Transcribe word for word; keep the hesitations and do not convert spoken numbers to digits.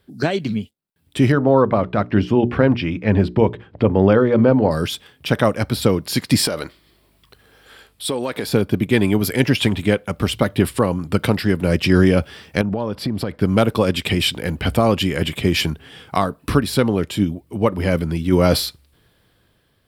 guide me. To hear more about Doctor Zul Premji and his book, The Malaria Memoirs, check out episode sixty-seven. So like I said at the beginning, it was interesting to get a perspective from the country of Nigeria. And while it seems like the medical education and pathology education are pretty similar to what we have in the U S,